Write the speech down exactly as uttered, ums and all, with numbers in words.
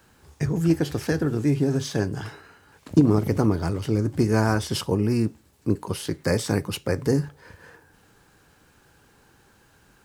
Εγώ βγήκα στο θέατρο το δύο χιλιάδες ένα. Ήμουν αρκετά μεγάλος, δηλαδή πήγα σε σχολή είκοσι τέσσερα είκοσι πέντε.